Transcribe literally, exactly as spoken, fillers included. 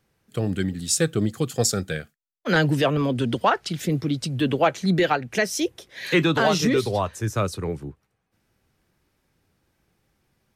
en deux mille dix-sept au micro de France Inter. On a un gouvernement de droite, il fait une politique de droite libérale classique. Et de droite injuste. Et de droite, c'est ça selon vous ?